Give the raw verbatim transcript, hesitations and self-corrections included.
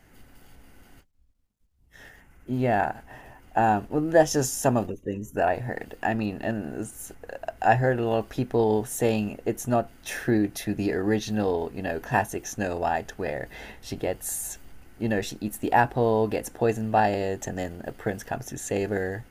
Yeah. Um, well, that's just some of the things that I heard. I mean, and it's, I heard a lot of people saying it's not true to the original, you know, classic Snow White, where she gets, you know, she eats the apple, gets poisoned by it, and then a prince comes to save her.